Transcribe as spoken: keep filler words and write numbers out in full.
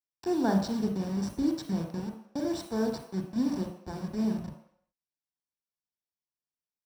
The legendary speechmaker interspersed with music from the band.